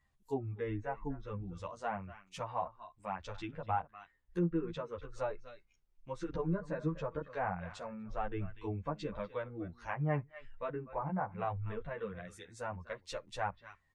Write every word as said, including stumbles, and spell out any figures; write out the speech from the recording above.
cùng đề ra khung giờ ngủ rõ ràng cho họ và cho chính cả bạn, tương tự cho giờ thức dậy. Một sự thống nhất sẽ giúp cho tất cả trong gia đình cùng phát triển thói quen ngủ khá nhanh, và đừng quá nản lòng nếu thay đổi này diễn ra một cách chậm chạp.